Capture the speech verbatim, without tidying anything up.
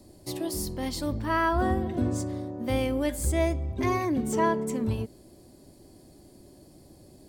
Extra special powers, they would sit and talk to me.